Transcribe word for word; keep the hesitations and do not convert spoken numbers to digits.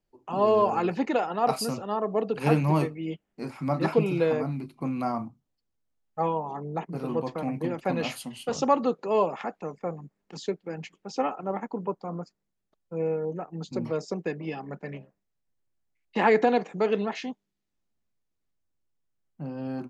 اه على فكره، انا اعرف ناس، احسن. انا اعرف برضك غير ان حد بي هو بي- الحمام، لحمة بياكل. الحمام بتكون ناعمة. اه عن لحمه غير البط البط فعلا ممكن بيبقى فيها تكون نشف. اخشن بس شوية. برضك اه حتى فعلا التسوية بتبقى نشف. بس لا انا بحب البط عامه. آه لا مستمتع، مم. بستمتع بيه عامه يعني. في حاجه تانية بتحبها غير المحشي؟